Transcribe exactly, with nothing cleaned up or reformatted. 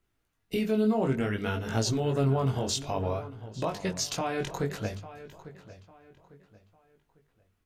Even an ordinary man has more than one horsepower, but gets tired quickly.